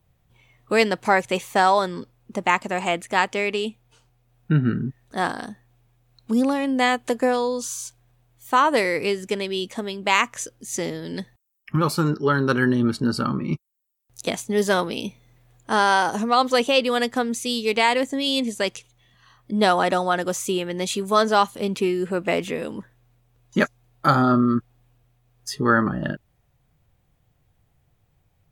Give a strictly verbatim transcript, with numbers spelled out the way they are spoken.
were in the park, they fell and the back of their heads got dirty. Mm-hmm. Uh, we learned that the girl's father is going to be coming back s- soon. We also learned that her name is Nozomi. Yes, Nozomi. Uh, her mom's like, hey, do you want to come see your dad with me? And he's like, no, I don't want to go see him. And then she runs off into her bedroom. Yep. Um, let's see, where am I at?